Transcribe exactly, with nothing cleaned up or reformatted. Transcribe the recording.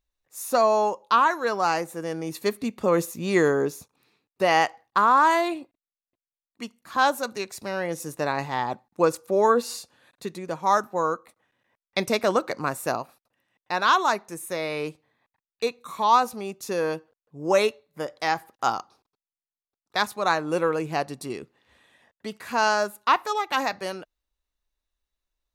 So I realized that in these fifty plus years that I, because of the experiences that I had, was forced to do the hard work and take a look at myself. And I like to say it caused me to wake the F up. That's what I literally had to do, because I feel like I have been